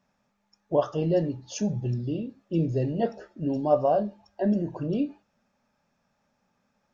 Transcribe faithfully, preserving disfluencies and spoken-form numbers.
Waqila nettu belli imdanen akk n umaḍal am nekni.